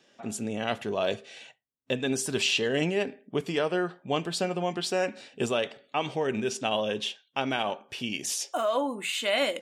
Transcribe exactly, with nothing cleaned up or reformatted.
happens in the afterlife. And then instead of sharing it with the other one percent of the one percent, is like, I'm hoarding this knowledge. I'm out. Peace. Oh, shit.